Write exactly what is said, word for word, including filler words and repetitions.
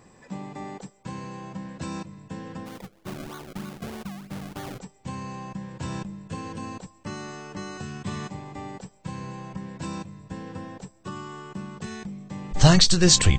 Thanks to this treatment,